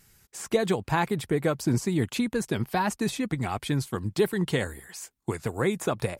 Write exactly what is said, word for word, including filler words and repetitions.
Schedule package pickups and see your cheapest and fastest shipping options from different carriers. With rates up to